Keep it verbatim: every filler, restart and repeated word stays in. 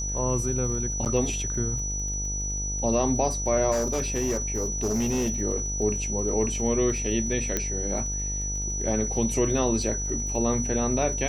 Ağzıyla böyle adam çıkıyor. Adam bas bayağı orada şey yapıyor, domine ediyor Orochimaru. Orochimaru şeyinde şaşıyor ya. Yani kontrolünü alacak falan falan derken